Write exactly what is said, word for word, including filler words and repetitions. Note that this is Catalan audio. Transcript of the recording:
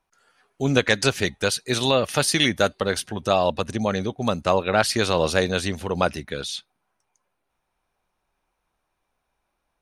Un d'aquests efectes és la facilitat per explotar el patrimoni documental gràcies a les eines informàtiques.